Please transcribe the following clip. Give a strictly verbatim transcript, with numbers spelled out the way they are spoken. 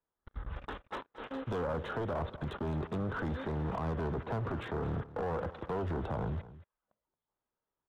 There are trade-offs between increasing either the temperature or exposure time.